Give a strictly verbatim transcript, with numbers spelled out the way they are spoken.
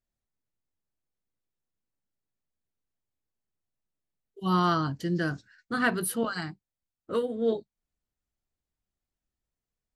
哇，真的，那还不错哎。呃，我